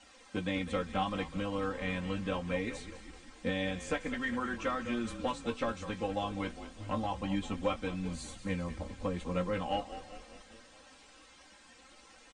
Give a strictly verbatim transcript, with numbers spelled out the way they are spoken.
The names are Dominic Miller and Lindell Mays. And second-degree murder charges, plus the charges that go along with unlawful use of weapons, you know, place, whatever, and all.